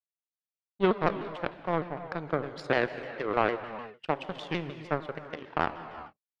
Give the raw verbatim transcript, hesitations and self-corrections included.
要求延長該項根據社協條例作出書面申述的期限